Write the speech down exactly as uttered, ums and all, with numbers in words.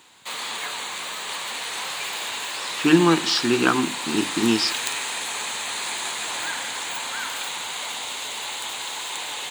Фильмы с Лиам Нисон.